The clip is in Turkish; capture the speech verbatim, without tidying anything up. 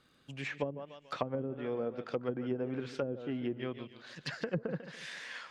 Düşman kamera diyorlardı. Kamerayı yenebilirse her şeyi yeniyordun.